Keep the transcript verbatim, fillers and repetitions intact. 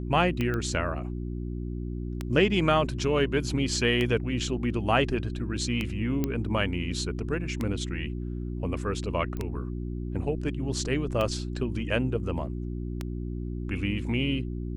My dear Sarah, Lady Mountjoy bids me say that we shall be delighted to receive you and my niece at the British Ministry on the first of October, and hope that you will stay with us till the end of the month. Believe me,